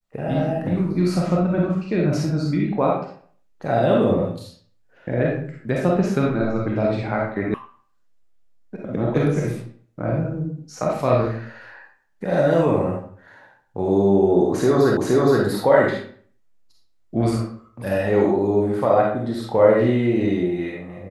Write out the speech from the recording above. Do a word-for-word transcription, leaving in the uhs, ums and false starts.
E, e, Caraca. o, e o safado é mais novo que eu, nasceu em dois mil e quatro. Caramba, mano. É, deve estar testando, né, as habilidades de hacker dele. Alguma coisa assim. É, safado. Caramba, mano. O, você usa, você usa Discord? Uso. É, eu, eu ouvi falar que o Discord